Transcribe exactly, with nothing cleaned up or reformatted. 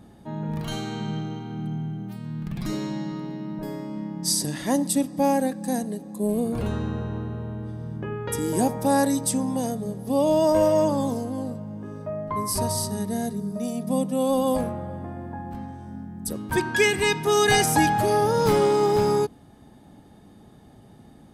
Sehancur parakanku, tiap hari cuma mabuk, dan saya sadar ini bodoh. Tak pikir dia pun resiko.